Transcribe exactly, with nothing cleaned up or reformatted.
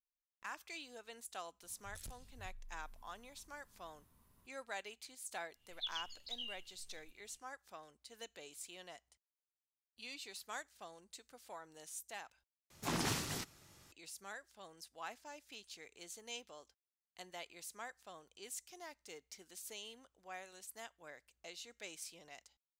After you have installed the Smartphone Connect app on your smartphone, you are ready to start the app and register your smartphone to the base unit. Use your smartphone to perform this step. Your smartphone's Wi-Fi feature is enabled and that your smartphone is connected to the same wireless network as your base unit.